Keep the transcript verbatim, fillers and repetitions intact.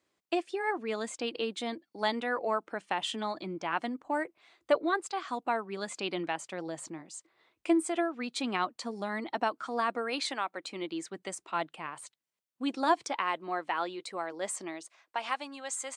If you're a real estate agent, lender, or professional in Davenport that wants to help our real estate investor listeners, consider reaching out to learn about collaboration opportunities with this podcast. We'd love to add more value to our listeners by having you assist